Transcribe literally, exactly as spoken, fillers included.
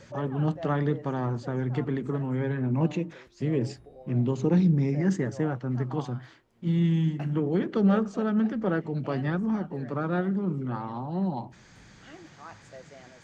algunos trailers para saber qué película me voy a ver en la noche. Sí, ves, en dos horas y media se hace bastante cosa. Y lo voy a tomar solamente para acompañarnos a comprar algo. No.